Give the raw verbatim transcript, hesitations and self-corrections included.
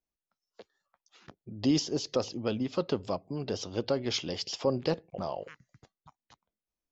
Dies ist das überlieferte Wappen des Rittergeschlechts von Dättnau.